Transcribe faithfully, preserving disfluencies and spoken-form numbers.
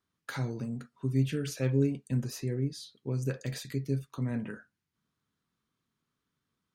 Cowling, who features heavily in the series, was the executive commander.